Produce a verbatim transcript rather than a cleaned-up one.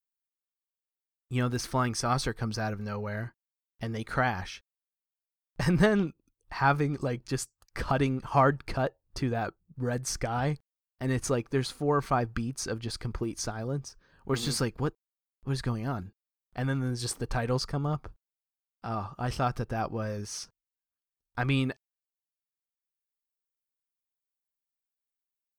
you know, this flying saucer comes out of nowhere and they crash. And then having like just cutting hard cut to that red sky, and it's like there's four or five beats of just complete silence where it's mm-hmm. just like, what what is going on? And then there's just the titles come up. Oh, I thought that that was, I mean,